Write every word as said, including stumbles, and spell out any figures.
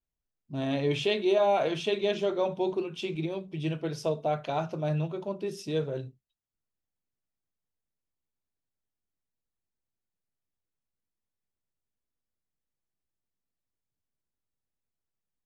É, eu cheguei a, eu cheguei a jogar um pouco no Tigrinho pedindo pra ele soltar a carta, mas nunca acontecia, velho.